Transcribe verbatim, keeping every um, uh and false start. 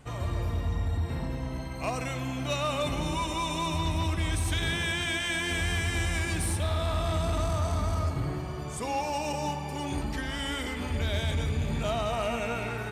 아름다운 이 세상 소풍 끝내는 날